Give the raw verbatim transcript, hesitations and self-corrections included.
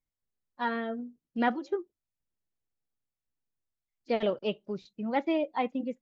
आ, मैं पूछूं? चलो एक पूछती हूँ, वैसे आई थिंक